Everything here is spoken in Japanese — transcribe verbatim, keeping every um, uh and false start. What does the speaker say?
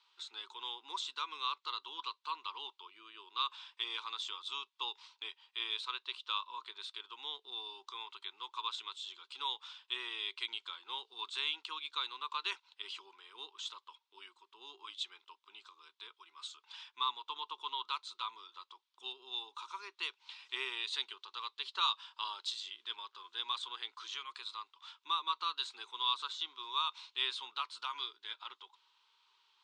ですね、このもしダムがあったらどうだったんだろうというような、えー、話はずっと、えー、されてきたわけですけれども、熊本県の蒲島知事が昨日、えー、県議会の全員協議会の中で、えー、表明をしたということを一面トップに掲げております。まあもともとこの脱ダムだとこう掲げて、えー、選挙を戦ってきたあ知事でもあったので、まあ、その辺苦渋の決断と、まあ、またですねこの朝日新聞は、えー、その脱ダムであるとか